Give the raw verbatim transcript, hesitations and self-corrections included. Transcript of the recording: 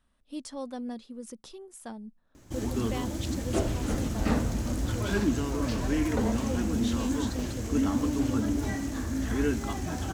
He told them that he was a king's son, would be banished to this castle.